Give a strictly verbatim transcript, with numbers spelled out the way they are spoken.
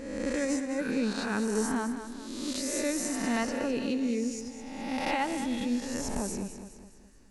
systematically used as a disease as puzzle.